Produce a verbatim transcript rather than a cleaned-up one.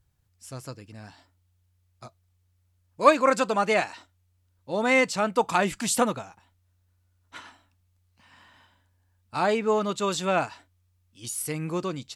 さっさと行きな。あ、おいこれちょっと待てや。おめえちゃんと回復したのか。相棒の調子は一戦ごとにち